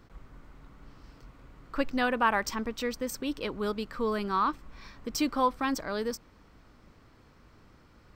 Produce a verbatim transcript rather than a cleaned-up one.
Quick note about our temperatures this week. It will be cooling off. The two cold fronts early this